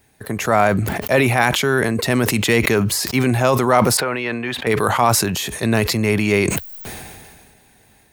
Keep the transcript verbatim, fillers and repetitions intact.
American tribe. Eddie Hatcher and Timothy Jacobs even held the Robisonian newspaper hostage in nineteen eighty-eight.